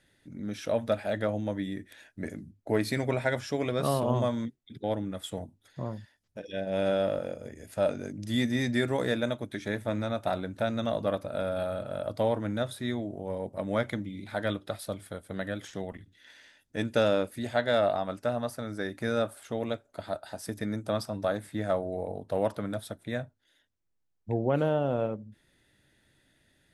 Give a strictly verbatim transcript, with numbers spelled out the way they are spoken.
مش افضل حاجه. هم بي... م- كويسين وكل حاجه في الشغل، اه بس اه هم مش بيطوروا من نفسهم. اه آه، فدي دي دي الرؤيه اللي انا كنت شايفها ان انا اتعلمتها، ان انا اقدر أت- آه، اطور من نفسي وابقى مواكب للحاجه اللي بتحصل في في مجال شغلي. انت في حاجه عملتها مثلا زي كده في شغلك، ح- حسيت ان انت مثلا ضعيف فيها و- وطورت من نفسك فيها؟ هو انا